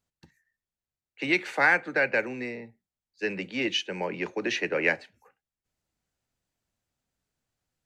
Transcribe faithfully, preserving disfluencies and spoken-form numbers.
که یک فرد رو در درون زندگی اجتماعی خودش هدایت میکنه.